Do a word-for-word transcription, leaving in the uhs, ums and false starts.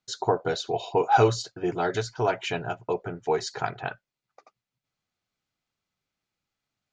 corpus will ho host the largest collection of open voice content.